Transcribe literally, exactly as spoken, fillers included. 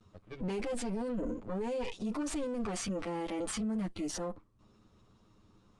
내가 지금 왜 이곳에 있는 것인가 란 질문 앞에서